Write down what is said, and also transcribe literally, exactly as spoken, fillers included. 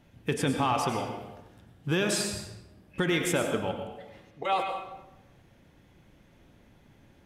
It's impossible. This, pretty acceptable. Well,